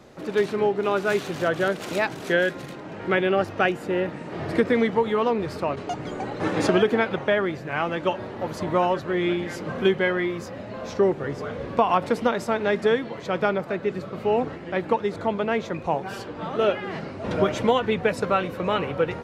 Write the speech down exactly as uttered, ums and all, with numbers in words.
To do some organisation, Jojo. Yeah. Good. Made a nice base here. It's a good thing we brought you along this time. So we're looking at the berries now. They've got obviously raspberries, blueberries, strawberries. But I've just noticed something they do, which I don't know if they did this before. They've got these combination pots. Look, which might be better value for money, but it